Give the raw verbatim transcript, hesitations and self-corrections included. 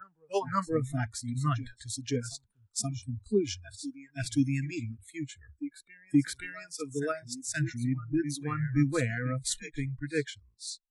no number of facts unite to suggest some conclusion as to the immediate future. The experience of the last century bids one beware of sweeping predictions.